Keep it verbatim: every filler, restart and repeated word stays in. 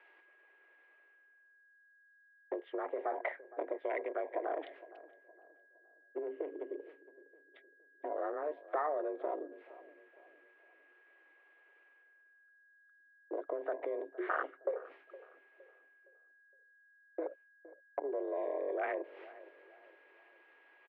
سمعتي فك انت تعجبك الكلام والله ما يستعود ان شاء الله يكون فكين الحمد لله الواحد